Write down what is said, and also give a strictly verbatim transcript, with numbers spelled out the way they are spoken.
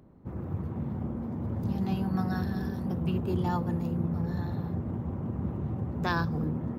Yan na yung mga nagdidilawan na yung mga dahon.